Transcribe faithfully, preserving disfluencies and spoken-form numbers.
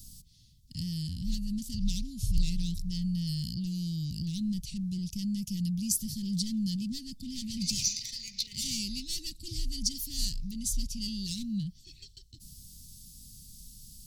آه هذا مثل معروف في العراق بأن لو العمة تحب الكنة كان إبليس دخل الجنة. لماذا كل هذا الجفاء؟ إيه لماذا كل هذا الجفاء بالنسبة للعمة؟